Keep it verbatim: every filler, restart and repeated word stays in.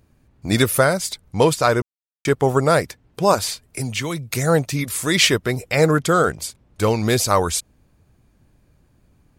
Need it fast? Most items ship overnight. Plus, enjoy guaranteed free shipping and returns. Don't miss our